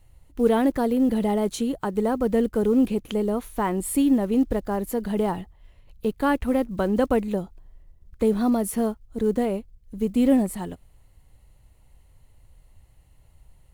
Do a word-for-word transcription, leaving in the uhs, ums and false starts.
पुराणकालीन घड्याळाची अदलाबदल करून घेतलेलं फॅन्सी नवीन प्रकारचं घड्याळ एका आठवड्यात बंद पडलं तेव्हा माझं हृदय विदीर्ण झालं.